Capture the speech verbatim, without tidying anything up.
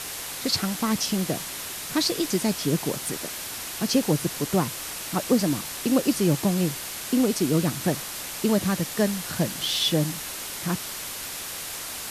是常发青的，它是一直在结果子的，而结果子不断啊？为什么？因为一直有供应，因为一直有养分，因为它的根很深，它